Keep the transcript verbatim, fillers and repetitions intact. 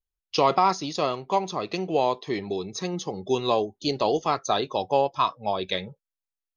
在巴士上，剛才經過屯門青松觀路，見到發仔哥哥拍外景。